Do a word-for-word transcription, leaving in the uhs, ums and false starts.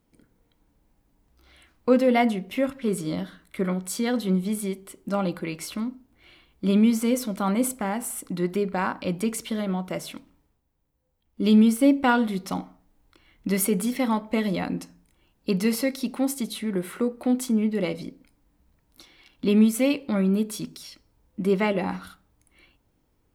Au-delà du pur plaisir que l'on tire d'une visite dans les collections, les musées sont un espace de débat et d'expérimentation. Les musées parlent du temps, de ses différentes périodes et de ce qui constitue le flot continu de la vie. Les musées ont une éthique, des valeurs